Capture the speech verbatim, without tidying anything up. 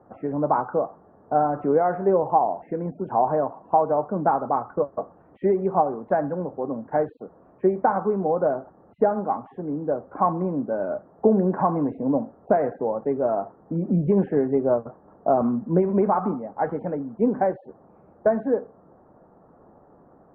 学生的罢课。呃，九月二十六号学民思潮还要号召更大的罢课。十月一号有战争的活动开始，所以大规模的香港市民的抗命的公民抗命的行动，在所这个已已经是这个呃没没法避免，而且现在已经开始，但是。